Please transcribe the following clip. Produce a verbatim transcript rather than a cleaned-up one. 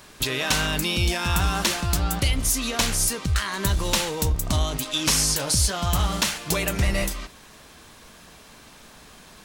아니야 댄스 연습 안 하고 어디 있었어? Wait a minute